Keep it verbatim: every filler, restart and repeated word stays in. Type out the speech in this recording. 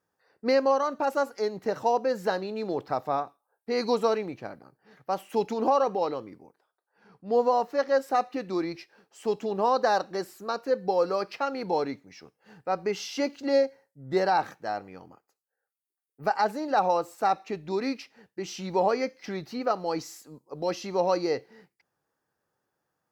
معماران پس از انتخاب زمینی مرتفع پیگذاری می‌کردند و ستون‌ها را بالا می‌بردند. موافق سبک دوریک ستون‌ها در قسمت بالا کمی باریک می‌شد و به شکل درخت در می‌آمد و از این لحاظ سبک دوریک به شیوه‌های کریتی و مایس... با شیوه‌های